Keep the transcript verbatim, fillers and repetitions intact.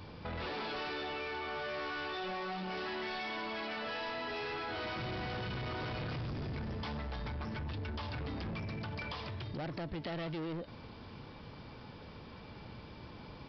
Warta Berita Radio